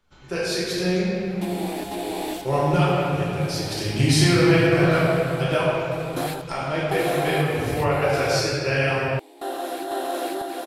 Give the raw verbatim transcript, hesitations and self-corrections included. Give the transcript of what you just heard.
That sixteen? Or I'm not going to hit that sixteen. Do you see what I mean? I, I don't. I make that commitment before I, as I sit down.